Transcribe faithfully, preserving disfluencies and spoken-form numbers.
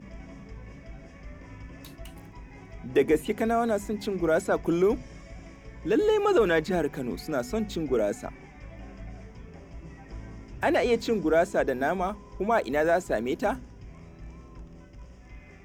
Da gaske Kanawa na son cin gurasa kullum? Lallai mazauna jihar Kano suna son cin gurasa. Ana iya cin gurasa da nama, kuma ina za a same ta?